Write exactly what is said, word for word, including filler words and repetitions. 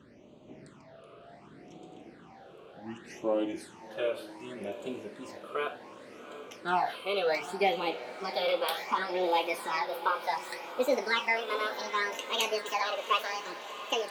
Retry this test. Damn, that thing's a piece of crap. Oh, anyways, you guys might look at it, but I don't really like this, uh, this pump stuff. This is the Blackberry, my mouth inbound. I got this because I wanted the price on it. And